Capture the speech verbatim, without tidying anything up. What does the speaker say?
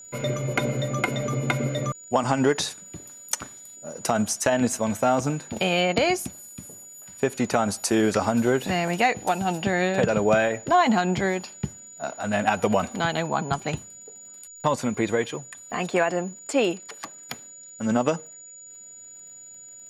one hundred uh, times ten is one thousand. It is. fifty times two is one hundred. There we go, one hundred. Take that away. nine hundred. Uh, and then add the one. nine oh one, lovely. Consonant, please, Rachel. Thank you, Adam. T. And the number?